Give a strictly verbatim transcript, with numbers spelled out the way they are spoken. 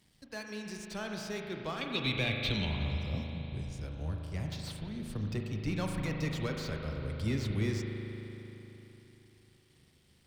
That means it's time to say goodbye. We'll be back tomorrow, though, with uh, more gadgets for you from Dickie D. Don't forget Dick's website, by the way, Giz Wiz